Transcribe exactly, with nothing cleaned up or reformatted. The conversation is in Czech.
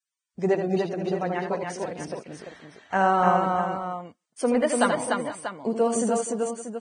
kde vy můžete budovat nějakou expertizu. Co mi jde samo, samo, samo. U toho si dost